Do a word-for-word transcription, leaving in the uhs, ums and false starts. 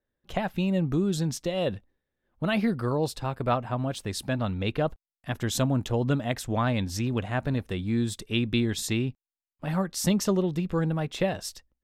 Caffeine and booze instead. When I hear girls talk about how much they spent on makeup after someone told them X, Y, and Z would happen if they used A, B, or C, my heart sinks a little deeper into my chest.